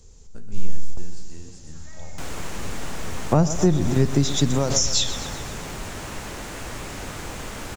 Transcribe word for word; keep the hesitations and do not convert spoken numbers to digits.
Пастырь две тысячи двадцать.